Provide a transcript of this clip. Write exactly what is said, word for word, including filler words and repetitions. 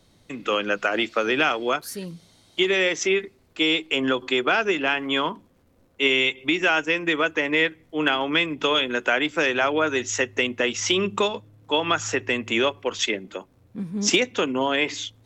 en la tarifa del agua, sí. Quiere decir que en lo que va del año, eh, Villa Allende va a tener un aumento en la tarifa del agua del setenta y cinco coma setenta y dos por ciento. Uh-huh. Si esto no es